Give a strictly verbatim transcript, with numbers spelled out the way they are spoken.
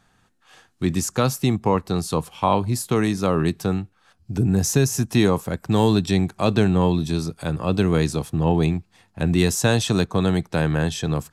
We discussed the importance of how histories are written, the necessity of acknowledging other knowledges and other ways of knowing, and the essential economic dimension of